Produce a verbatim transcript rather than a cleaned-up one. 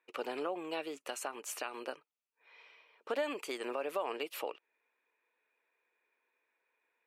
på den långa vita sandstranden. På den tiden var det vanligt folk